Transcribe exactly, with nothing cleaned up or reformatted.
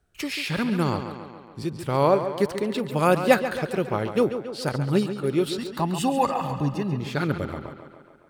یہ چھ شرمناک ز درٛال کتھ کٔنۍ چھ واریاہ خطرٕ واجنیو سرمایہ کٲریو سۭتۍ کمزور آبٲدین نشانہٕ بناوان۔